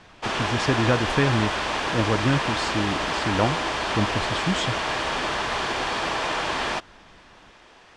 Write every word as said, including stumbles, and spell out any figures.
que j'essaie déjà de faire, mais on voit bien que c'est lent comme processus.